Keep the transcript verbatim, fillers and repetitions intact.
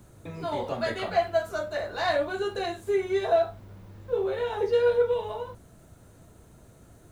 หนูไม่ได้เป็นตั้งสเตจแรกหนูเป็นสเตจสี่อะหนูไม่อยากเชื่อหมอ